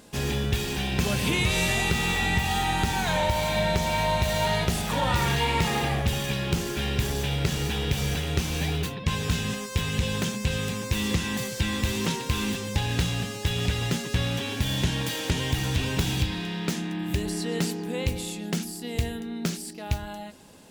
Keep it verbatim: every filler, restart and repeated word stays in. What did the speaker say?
But here it's quiet. This is patience in the sky.